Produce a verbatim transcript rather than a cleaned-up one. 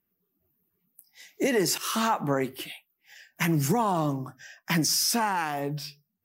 It is heartbreaking and wrong and sad